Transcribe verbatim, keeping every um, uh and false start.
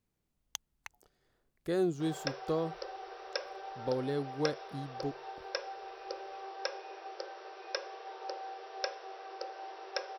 Kenzue su tɔ́ bɔlɛ́ wɛ́ íbó.